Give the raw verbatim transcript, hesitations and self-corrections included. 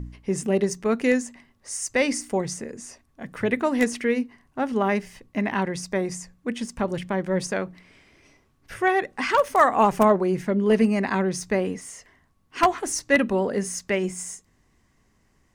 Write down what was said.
His latest book is Space Forces, A Critical History of Life in Outer Space, which is published by Verso. Fred, how far off are we from living in outer space? How hospitable is space?